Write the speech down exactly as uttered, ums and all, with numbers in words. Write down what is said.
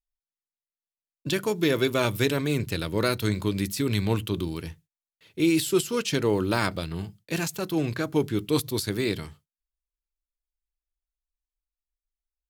Giacobbe aveva veramente lavorato in condizioni molto dure e il suo suocero Labano era stato un capo piuttosto severo.